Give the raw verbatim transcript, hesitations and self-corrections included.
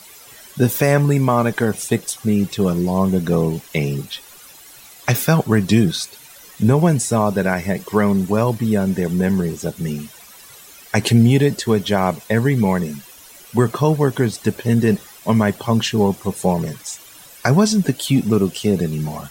The family moniker fixed me to a long-ago age. I felt reduced. No one saw that I had grown well beyond their memories of me. I commuted to a job every morning, where coworkers depended on my punctual performance. I wasn't the cute little kid anymore.